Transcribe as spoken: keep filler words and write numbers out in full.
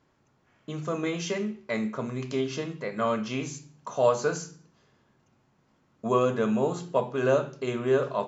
Information and communication technologies courses were the most popular area of